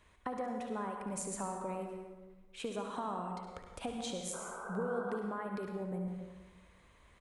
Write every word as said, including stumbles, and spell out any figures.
I don't like Missus Hargrave. She's a hard, pretentious, worldly-minded woman.